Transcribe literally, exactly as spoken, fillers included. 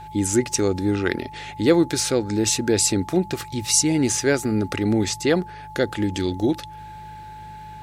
язык телодвижения. Я выписал для себя семь пунктов, и все они связаны напрямую с тем, как люди лгут,